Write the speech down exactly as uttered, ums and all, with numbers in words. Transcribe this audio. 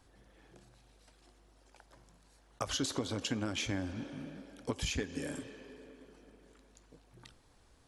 A wszystko zaczyna się od siebie.